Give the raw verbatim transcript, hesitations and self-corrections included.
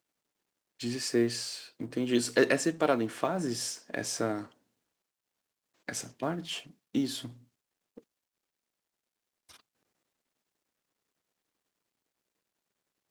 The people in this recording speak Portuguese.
dezesseis, entendi isso. É é separado em fases essa essa parte? Isso.